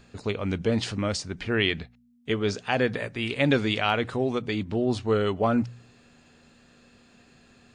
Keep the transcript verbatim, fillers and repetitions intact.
on the bench for most of the period. It was added at the end of the article that the Bulls were one